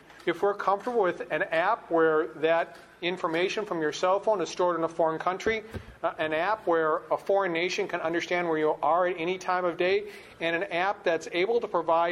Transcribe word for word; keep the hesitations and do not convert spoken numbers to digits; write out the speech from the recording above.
If we're comfortable with an app where that information from your cell phone is stored in a foreign country, uh, an app where a foreign nation can understand where you are at any time of day, and an app that's able to provide